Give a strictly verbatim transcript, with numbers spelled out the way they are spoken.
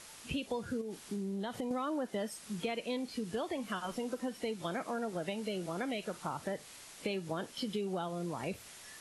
people who, nothing wrong with this, get into building housing because they want to earn a living, they want to make a profit, they want to do well in life.